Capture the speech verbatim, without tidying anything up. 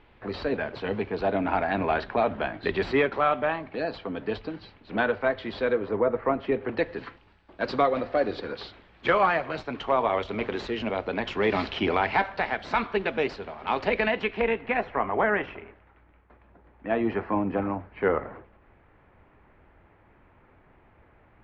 We say that, sir, because I don't know how to analyze cloud banks. Did you see a cloud bank? Yes, from a distance. As a matter of fact, she said it was the weather front she had predicted. That's about when the fighters hit us. Joe, I have less than twelve hours to make a decision about the next raid on Kiel. I have to have something to base it on. I'll take an educated guess from her. Where is she? May I use your phone, General? Sure.